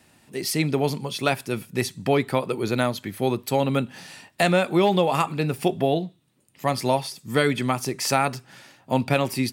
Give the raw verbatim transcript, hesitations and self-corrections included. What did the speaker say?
It seemed there wasn't much left of this boycott that was announced before the tournament. Emma, we all know what happened in the football. France lost. Very dramatic, sad, on penalties.